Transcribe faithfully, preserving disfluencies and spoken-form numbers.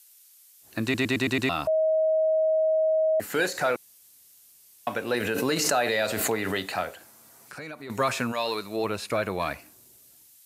And do do do do do do. You first coat, but leave it at least eight hours before you recoat. Clean up your brush and roller with water straight away.